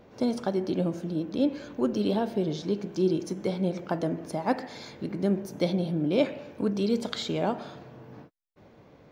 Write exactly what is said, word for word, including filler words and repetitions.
ثاني تقادي ديريهم في اليدين وديريها في رجليك، ديري تدهني القدم تاعك القدم تدهنيه مليح وديري تقشيره